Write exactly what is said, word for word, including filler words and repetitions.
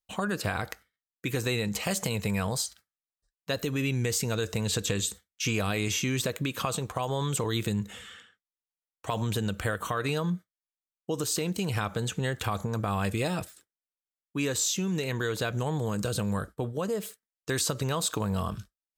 heart attack because they didn't test anything else, that they would be missing other things such as G I issues that could be causing problems or even problems in the pericardium. Well, the same thing happens when you're talking about I V F. We assume the embryo is abnormal and it doesn't work, but what if there's something else going on?